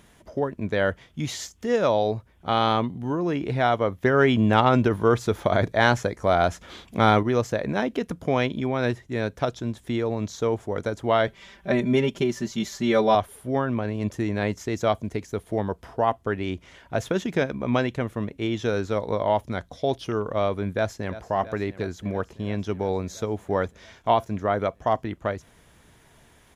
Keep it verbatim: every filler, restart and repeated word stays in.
important there, you still um, really have a very non-diversified asset class, uh, real estate. And I get the point. You want to you know, touch and feel and so forth. That's why in many cases you see a lot of foreign money into the United States often takes the form of property, especially money coming from Asia is often a culture of investing in property because it's more tangible and so forth, often drive up property price.